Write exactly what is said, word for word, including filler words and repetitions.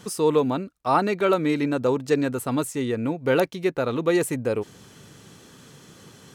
Solomon ಆನೆಗಳ ಮೇಲಿನ ದೌರ್ಜನ್ಯದ ಸಮಸ್ಯೆಯನ್ನು ಬೆಳಕಿಗೆ ತರಲು ಬಯಸಿದ್ದರು.